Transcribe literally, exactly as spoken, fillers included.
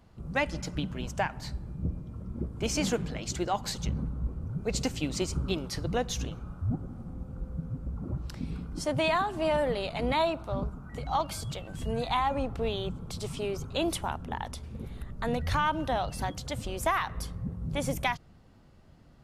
ready to be breathed out. This is replaced with oxygen, which diffuses into the bloodstream. So the alveoli enable the oxygen from the air we breathe to diffuse into our blood, and the carbon dioxide to diffuse out. This is gas.